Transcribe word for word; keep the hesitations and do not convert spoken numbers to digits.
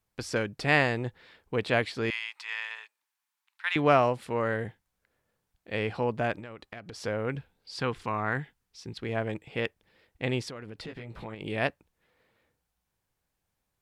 episode ten, which actually did pretty well for a Hold That Note episode so far, since we haven't hit any sort of a tipping point yet.